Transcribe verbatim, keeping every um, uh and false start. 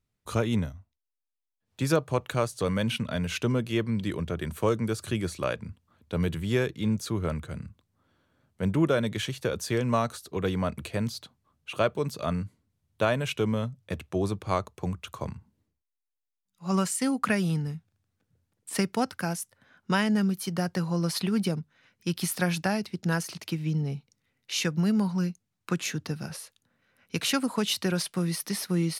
Ukraine. Dieser Podcast soll Menschen eine Stimme geben, die unter den Folgen des Krieges leiden, damit wir ihnen zuhören können. Wenn du deine Geschichte erzählen magst oder jemanden kennst, schreib uns an deine stimme at bosepark punkt com. Голоси України. Цей подкаст має на меті дати голос людям, які страждають від наслідків війни, щоб ми могли почути вас. Якщо ви хочете розповісти свою історію,